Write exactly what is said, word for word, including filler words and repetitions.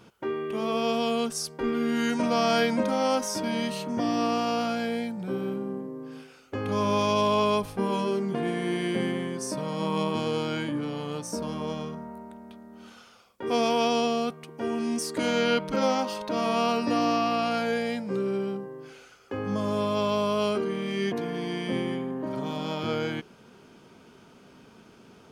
das Blümlein, das ich meine, davon Jesaja sagt, hat uns gebracht alleine, Maria.